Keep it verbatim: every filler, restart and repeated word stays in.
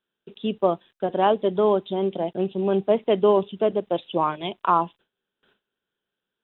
echipă către alte două centre, însumând peste două sute de persoane, astăzi